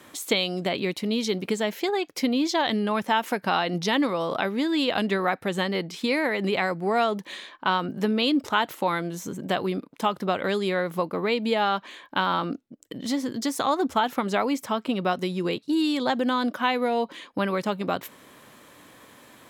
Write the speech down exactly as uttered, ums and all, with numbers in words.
interesting that you're Tunisian, because I feel like Tunisia and North Africa in general are really underrepresented here in the Arab world. Um, the main platforms that we talked about earlier, Vogue Arabia, um, just just all the platforms are always talking about the U A E, Lebanon, Cairo, when we're talking about